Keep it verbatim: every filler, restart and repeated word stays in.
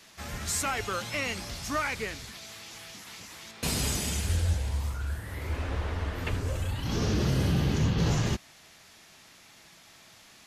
Cyber End Dragon.